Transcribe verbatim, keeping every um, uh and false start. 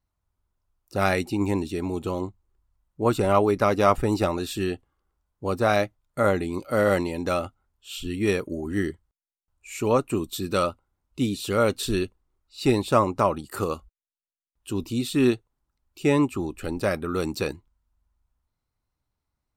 在今天的节目中，我想要为大家分享的是我在二零二二年的十月五日所主持的第十二次线上道理课，主题是天主存在的论证。